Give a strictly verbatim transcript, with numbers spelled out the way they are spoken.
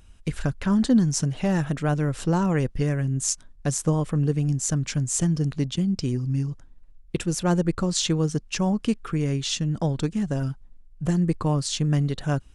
If her countenance and hair had rather a flowery appearance, as though from living in some transcendently genteel mill, it was rather because she was a chalky creation altogether, than because she mended her